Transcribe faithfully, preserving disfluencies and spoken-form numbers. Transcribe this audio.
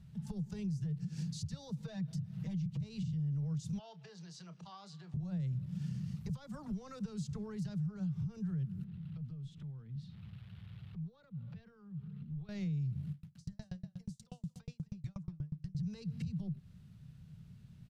things that still affect education or small business in a positive way. If I've heard one of those stories, I've heard a hundred of those stories. What a better way to install faith in government than to make people